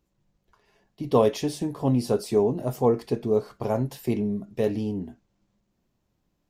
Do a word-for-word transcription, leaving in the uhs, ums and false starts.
Die deutsche Synchronisation erfolgte durch Brandt Film Berlin.